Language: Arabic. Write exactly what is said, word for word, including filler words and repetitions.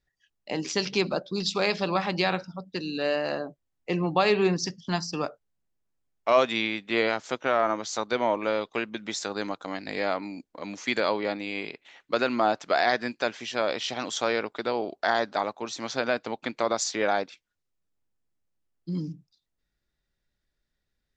السلك يبقى طويل شويه، فالواحد يعرف يحط ال- الموبايل ويمسكه في نفس الوقت. اه دي دي فكرة انا بستخدمها والله، كل البيت بيستخدمها كمان، هي م- مفيدة اوي يعني. بدل ما تبقى قاعد انت الفيشة الشاحن قصير وكده وقاعد على كرسي مثلا، لا انت ممكن تقعد على السرير عادي. مم.